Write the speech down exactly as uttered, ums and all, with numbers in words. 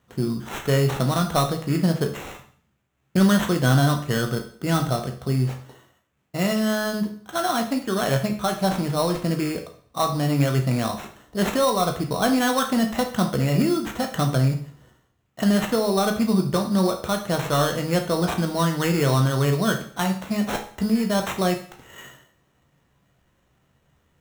to stay somewhat on topic, even if it's humorously done. I don't care, but be on topic, please. And I don't know, I think you're right. I think podcasting is always going to be augmenting everything else. There's still a lot of people. I mean, I work in a tech company, a huge tech company, and there's still a lot of people who don't know what podcasts are, and yet they'll listen to morning radio on their way to work. I can't, to me, that's like,